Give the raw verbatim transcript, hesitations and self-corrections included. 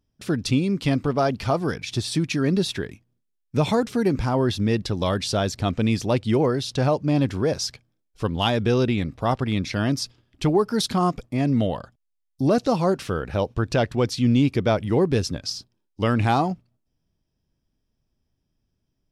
The Hartford team can provide coverage to suit your industry. The Hartford empowers mid to large-size companies like yours to help manage risk, from liability and property insurance to workers' comp and more. Let The Hartford help protect what's unique about your business. Learn how